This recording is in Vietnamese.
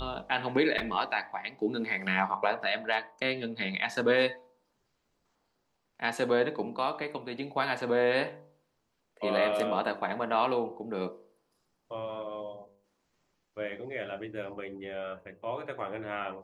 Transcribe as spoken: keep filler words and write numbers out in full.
uh, anh không biết là em mở tài khoản của ngân hàng nào, hoặc là tại em ra cái ngân hàng a xê bê. a xê bê nó cũng có cái công ty chứng khoán a xê bê ấy. Thì ờ... là em sẽ mở tài khoản bên đó luôn cũng được. Ờ... Về có nghĩa là bây giờ mình phải có cái tài khoản ngân hàng